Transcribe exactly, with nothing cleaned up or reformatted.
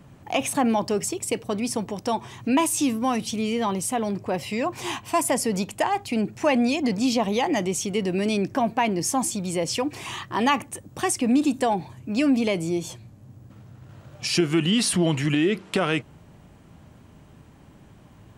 extrêmement toxiques. Ces produits sont pourtant massivement utilisés dans les salons de coiffure. Face à ce diktat, une poignée de Nigérianes a décidé de mener une campagne de sensibilisation. Un acte presque militant. Guillaume Villadier. Cheveux lisses ou ondulés, carrés